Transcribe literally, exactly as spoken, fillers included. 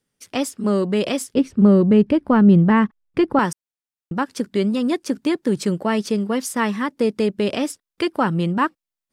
ét em bê ét ích em bê kết quả miền Ba, kết quả Bắc trực tuyến nhanh nhất trực tiếp từ trường quay trên website H T T P S, kết quả miền Bắc.